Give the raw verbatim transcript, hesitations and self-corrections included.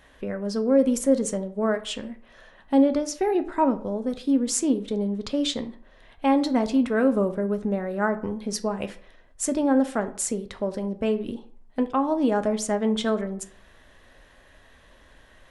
Fear was a worthy citizen of Warwickshire, and it is very probable that he received an invitation, and that he drove over with Mary Arden, his wife, sitting on the front seat holding the baby, and all the other seven children.